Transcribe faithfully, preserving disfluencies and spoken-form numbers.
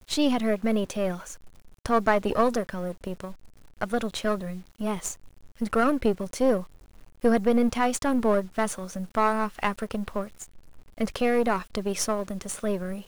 She had heard many tales, told by the older colored people, of little children, yes, and grown people too, who had been enticed on board vessels in far-off African ports, and carried off to be sold into slavery.